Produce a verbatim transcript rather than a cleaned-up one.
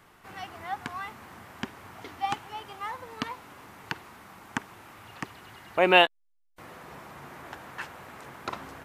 Make another one. Back to make another one. Wait a minute.